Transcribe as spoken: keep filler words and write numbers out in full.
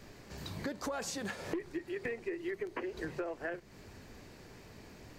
Good question. Do you think that you can paint yourself heavy?